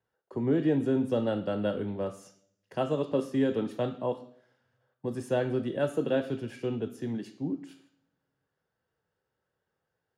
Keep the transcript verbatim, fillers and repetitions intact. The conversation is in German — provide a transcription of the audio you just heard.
Komödien sind, sondern dann da irgendwas Krasseres passiert. Und ich fand auch, muss ich sagen, so die erste Dreiviertelstunde ziemlich gut.